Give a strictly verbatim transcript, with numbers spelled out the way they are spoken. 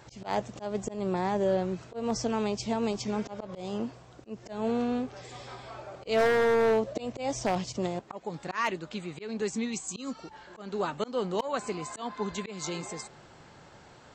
De fato, estava desanimada, emocionalmente realmente não estava bem. Então, eu tentei a sorte, né? Ao contrário do que viveu em dois mil e cinco, quando abandonou a seleção por divergências